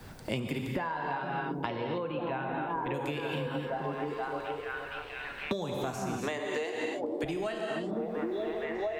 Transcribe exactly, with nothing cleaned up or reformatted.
encriptada, alegórica, pero que muy fácilmente, pero igual